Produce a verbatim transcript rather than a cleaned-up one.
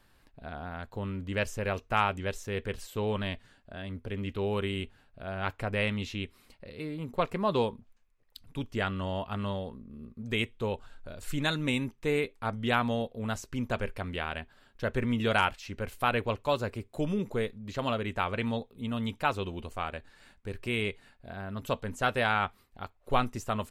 uh, con diverse realtà, diverse persone, uh, imprenditori, uh, accademici, e in qualche modo tutti hanno, hanno detto uh, finalmente abbiamo una spinta per cambiare, cioè per migliorarci, per fare qualcosa che comunque, diciamo la verità, avremmo in ogni caso dovuto fare, perché uh, non so, pensate a, a quanti stanno